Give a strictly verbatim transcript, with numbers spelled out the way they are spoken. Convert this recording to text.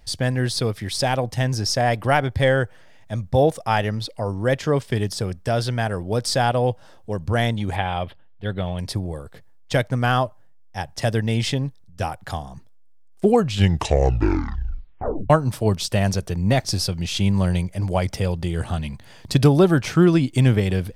suspenders. So if your saddle tends to sag, grab a pair, and both items are retrofitted, so it doesn't matter what saddle or brand you have, they're going to work. Check them out at tether nation dot com. Forged in Combat. Martin Forge stands at the nexus of machine learning and whitetail deer hunting to deliver truly innovative